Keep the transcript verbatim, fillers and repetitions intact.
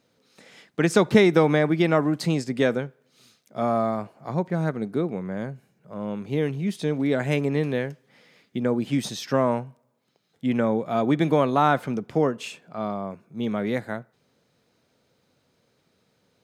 But it's okay, though, man. We're getting our routines together. Uh, I hope y'all having a good one, man. Um, here in Houston, we are hanging in there. You know, we Houston strong. You know, uh, we've been going live from the porch, uh, me and my vieja.